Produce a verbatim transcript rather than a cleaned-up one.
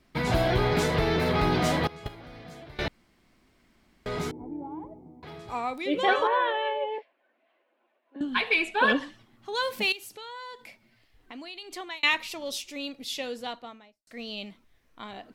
Are we live? Hi, Facebook. Hello, Facebook. I'm waiting till my actual stream shows up on my screen. Uh,